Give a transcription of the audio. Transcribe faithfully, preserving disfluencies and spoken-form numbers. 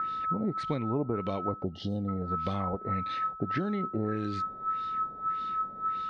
let me explain a little bit about what the journey is about. And the journey is